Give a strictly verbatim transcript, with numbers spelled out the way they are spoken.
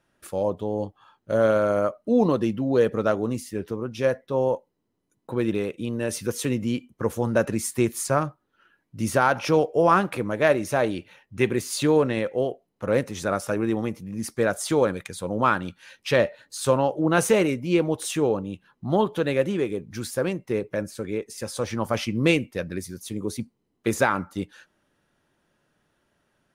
foto. Uh, uno dei due protagonisti del tuo progetto, come dire, in situazioni di profonda tristezza, disagio o anche magari, sai, depressione, o probabilmente ci saranno stati dei momenti di disperazione, perché sono umani, cioè sono una serie di emozioni molto negative che giustamente penso che si associno facilmente a delle situazioni così pesanti.